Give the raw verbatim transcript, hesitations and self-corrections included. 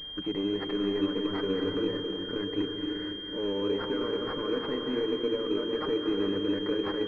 के लिए इसके लिए हमारे पास अवेलेबल है करंटली। और इसमें हमारे पास स्मॉलर साइज भी अवेलेबल है और लार्जर साइज भी अवेलेबल है। Twelve size